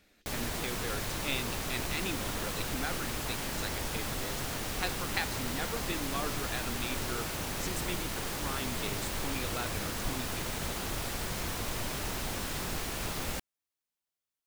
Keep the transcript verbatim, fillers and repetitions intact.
and Theodoric Inge, and anyone really, whomever you think your second favorite is, has perhaps never been larger at a major since maybe the Prime days, twenty eleven or twenty fifteen.